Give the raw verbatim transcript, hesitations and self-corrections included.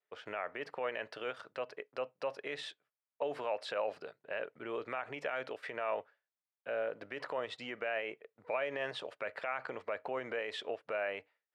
naar Bitcoin en terug, dat, dat, dat is overal hetzelfde. Hè? Ik bedoel, het maakt niet uit of je nou uh, de bitcoins die je bij Binance of bij Kraken of bij Coinbase of bij